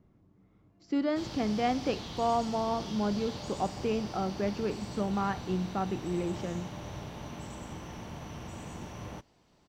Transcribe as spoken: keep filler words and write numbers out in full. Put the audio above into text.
Students can then take four more modules to obtain a graduate diploma in public relations.